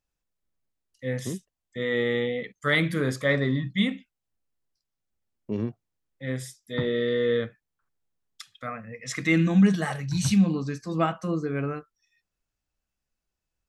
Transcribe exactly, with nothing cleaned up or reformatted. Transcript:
Ujú, Este, Praying to the Sky de Lil Peep. ujú. Este, espérame, es que tienen nombres larguísimos los de estos vatos, de verdad.